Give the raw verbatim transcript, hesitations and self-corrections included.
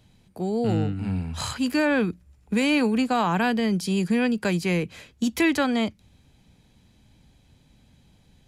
음. 하, 이걸 왜 우리가 알아야 되는지. 그러니까 이제 이틀 전에